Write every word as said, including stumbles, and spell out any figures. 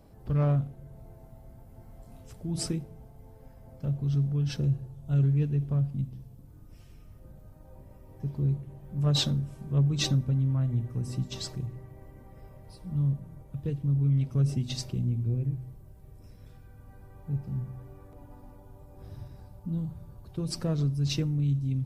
про вкусы. Так уже больше аюрведой пахнет. Такой в вашем, в обычном понимании классической. Ну, опять мы будем не классические, не говорить. Поэтому, ну, кто скажет, зачем мы едим?